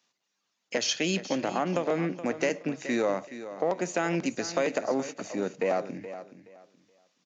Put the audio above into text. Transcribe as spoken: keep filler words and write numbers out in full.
Er schrieb unter anderem Motetten für Chorgesang, die bis heute aufgeführt werden.